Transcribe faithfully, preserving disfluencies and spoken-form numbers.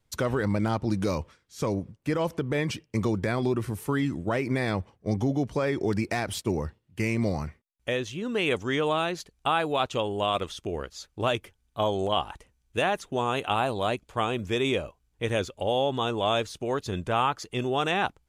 Discover and Monopoly Go. So get off the bench and go download it for free right now on Google Play or the App Store. Game on. As you may have realized, I watch a lot of sports. Like, a lot. That's why I like Prime Video. It has all my live sports and docs in one app.